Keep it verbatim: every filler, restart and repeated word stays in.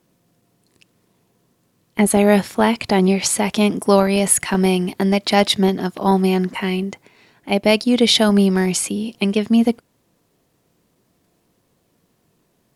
As I reflect on your second glorious coming and the judgment of all mankind, I beg you to show me mercy and give me the